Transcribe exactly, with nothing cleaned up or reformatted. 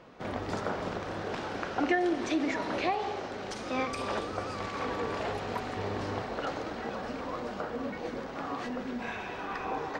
I'm going to the T V shop, okay? Yeah, okay.